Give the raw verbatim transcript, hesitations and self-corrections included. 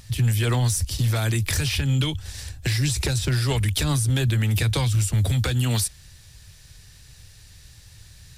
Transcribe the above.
d'une violence qui va aller crescendo jusqu'à ce jour du quinze mai deux mille quatorze où son compagnon